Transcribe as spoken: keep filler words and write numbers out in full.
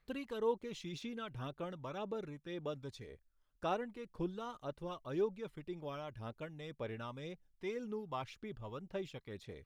ખાતરી કરો કે શીશીના ઢાંકણ બરાબર રીતે બંધ છે, કારણ કે ખુલ્લા અથવા અયોગ્ય ફિટિંગવાળા ઢાંકણને પરિણામે તેલનું બાષ્પીભવન થઈ શકે છે.